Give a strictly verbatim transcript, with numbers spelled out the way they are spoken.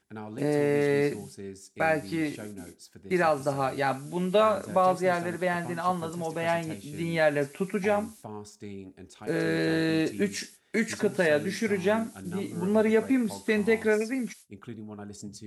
Ee, belki biraz daha, yani bunda bazı yerleri beğendiğini anladım. O beğendiğin yerleri tutacağım. Ee, üç, üç kıtaya düşüreceğim. Bunları yapayım, seni tekrar arayayım.